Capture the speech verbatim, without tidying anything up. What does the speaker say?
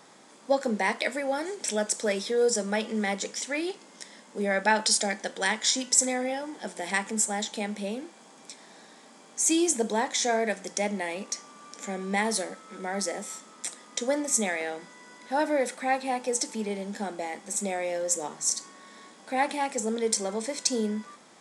Welcome back everyone to Let's Play Heroes of Might and Magic three. We are about to start the Black Sheep scenario of the Hack and Slash campaign. Seize the Black Shard of the Dead Knight from Mazur Marzeth to win the scenario. However, if Craghack is defeated in combat, the scenario is lost. Craghack is limited to level fifteen,